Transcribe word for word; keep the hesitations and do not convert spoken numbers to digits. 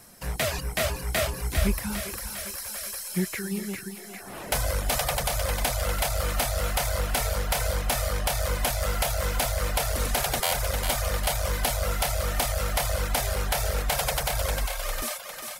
Wake up. You're dreaming.